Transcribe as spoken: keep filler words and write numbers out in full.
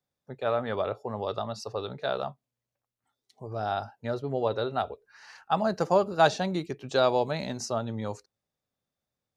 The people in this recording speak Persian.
میکردم یا برای خانواده‌ام استفاده میکردم و نیاز به مبادله نبود. اما اتفاق قشنگی که تو جوامع انسانی میفته